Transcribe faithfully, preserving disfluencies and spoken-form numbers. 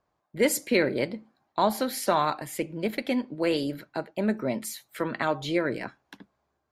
This period also saw a significant wave of immigrants from Algeria.